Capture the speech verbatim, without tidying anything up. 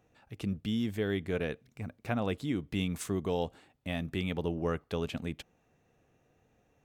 I can be very good at, kind of like you, being frugal and being able to work diligently